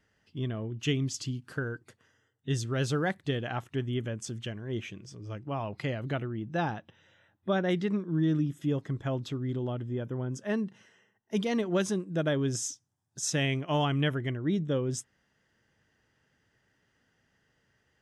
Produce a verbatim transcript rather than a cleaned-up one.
you know, James T. Kirk is resurrected after the events of Generations. I was like, well, okay, I've got to read that. But I didn't really feel compelled to read a lot of the other ones. And again, it wasn't that I was saying, oh, I'm never going to read those.